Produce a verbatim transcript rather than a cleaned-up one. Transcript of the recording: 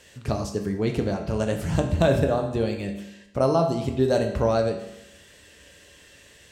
podcast every week about to let everyone know that I'm doing it. But I love that you can do that in private.